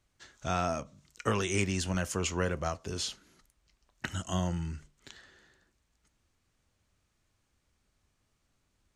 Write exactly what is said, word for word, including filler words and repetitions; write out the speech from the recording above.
uh, early eighties when I first read about this. Um,